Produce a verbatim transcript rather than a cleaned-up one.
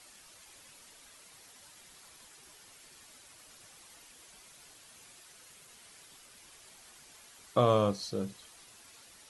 Ah, certo.